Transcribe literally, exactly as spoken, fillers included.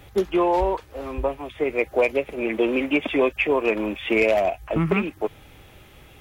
Yo, bueno, no sé, recuerdas, en el dos mil dieciocho renuncié a, al uh-huh. P R I,